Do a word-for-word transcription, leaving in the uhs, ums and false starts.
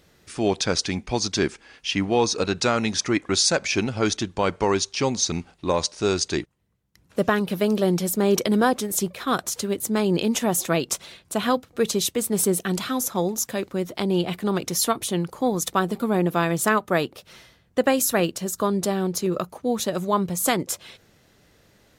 Before testing positive, she was at a Downing Street reception hosted by Boris Johnson last Thursday. The Bank of England has made an emergency cut to its main interest rate to help British businesses and households cope with any economic disruption caused by the coronavirus outbreak. The base rate has gone down to a quarter of one percent.